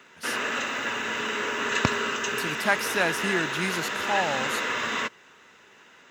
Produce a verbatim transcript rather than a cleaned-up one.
So the text says here, Jesus calls